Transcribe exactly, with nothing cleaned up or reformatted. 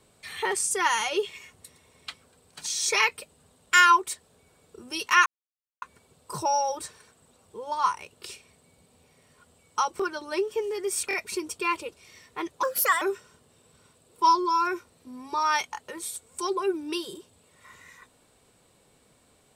say, check out the app called Like. I'll put a link in the description to get it, and also follow my follow me